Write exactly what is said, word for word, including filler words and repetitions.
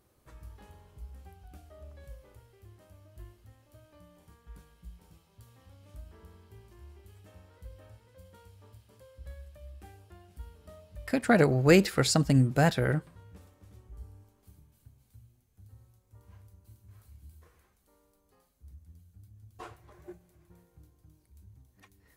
Could try to wait for something better.